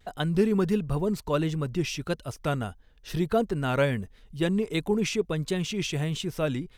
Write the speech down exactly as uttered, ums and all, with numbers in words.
अंधेरीमधील भवन्स कॉलेजमध्ये शिकत असताना श्रीकांत नारायण यांनी एकोणीसशे पंचाऐंशी शहाऐंशी साली